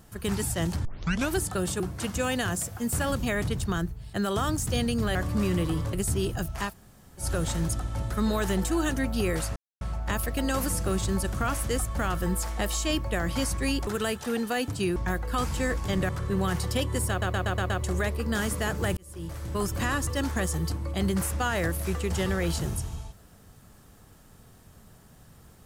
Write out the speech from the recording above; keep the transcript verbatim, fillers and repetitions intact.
African descent, Nova Scotia, to join us in Celebrate Heritage Month and the long-standing community legacy of African Scotians. For more than two hundred years, African Nova Scotians across this province have shaped our history. I would like to invite you, our culture, and our, we want to take this up, up, up, up, up to recognize that legacy, both past and present, and inspire future generations.